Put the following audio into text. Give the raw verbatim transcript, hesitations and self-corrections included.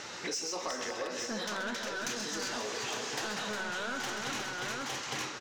This is a hard drive. Uh-huh. This is a television. Uh-huh. Uh-huh.